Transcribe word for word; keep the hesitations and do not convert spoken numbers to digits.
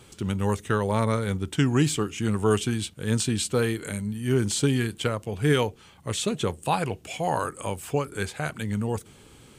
I'm in North Carolina, and the two research universities, N C State and U N C at Chapel Hill, are such a vital part of what is happening in North Carolina.